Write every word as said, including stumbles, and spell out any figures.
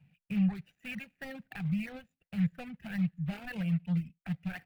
in which citizens abused and sometimes violently attacked